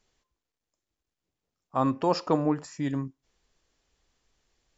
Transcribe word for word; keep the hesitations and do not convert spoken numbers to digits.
антошка мультфильм